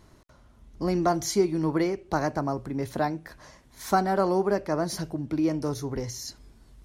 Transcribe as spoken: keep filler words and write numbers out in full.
La invenció i un obrer, pagat amb el primer franc, fan ara l'obra que abans s'acomplia en dos obrers.